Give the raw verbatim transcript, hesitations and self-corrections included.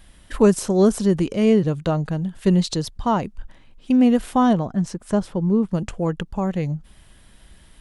who had solicited the aid of Duncan, finished his pipe, he made a final and successful movement toward departing.